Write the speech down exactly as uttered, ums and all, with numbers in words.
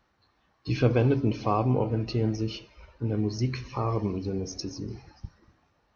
Die verwendeten Farben orientieren sich an der Musik-Farben-Synästhesie.